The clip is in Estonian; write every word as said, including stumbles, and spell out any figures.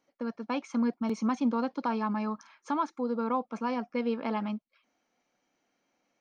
ettevõtted väiksemõõtmelisi masintoodetud aiamaju, samas puudub Euroopas laialt leviv element.